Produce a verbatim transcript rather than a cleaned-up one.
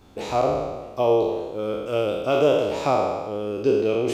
الحرب أو أداة الحرب ضد